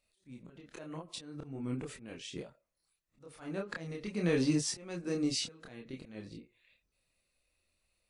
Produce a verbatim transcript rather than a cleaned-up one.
speed, but it cannot change the moment of inertia. The final kinetic energy is same as the initial kinetic energy.